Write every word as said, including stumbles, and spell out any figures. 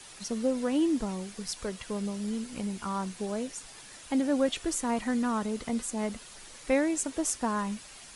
of the rainbow," whispered Tourmaline in an odd voice, and the witch beside her nodded and said, "Fairies of the sky."